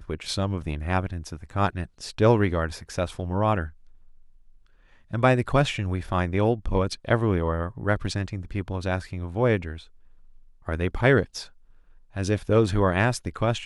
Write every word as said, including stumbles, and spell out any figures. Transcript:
which some of the inhabitants of the continent still regard a successful marauder. And by the question we find the old poets everywhere representing the people as asking of voyagers, "Are they pirates?" as if those who are asked the question